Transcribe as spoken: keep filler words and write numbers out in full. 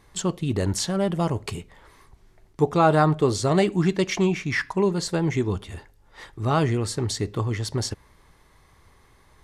Co týden, celé dva roky. Pokládám to za nejužitečnější školu ve svém životě. Vážil jsem si toho, že jsme se